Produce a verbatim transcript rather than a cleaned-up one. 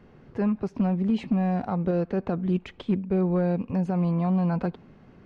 W tym postanowiliśmy, aby te tabliczki były zamienione na takie